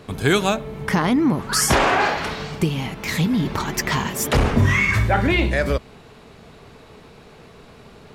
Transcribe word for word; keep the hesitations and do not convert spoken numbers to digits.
Und Hörer? Kein Mucks. Der Krimi-Podcast. Jacqueline!